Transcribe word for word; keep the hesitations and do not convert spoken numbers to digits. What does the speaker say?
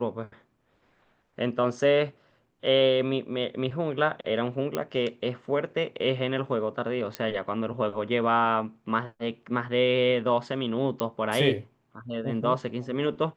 pues. Entonces, eh, mi, mi- mi jungla era un jungla que es fuerte, es en el juego tardío. O sea, ya cuando el juego lleva más de, más de doce minutos por ahí, Sí. más de en Ujú. doce quince minutos,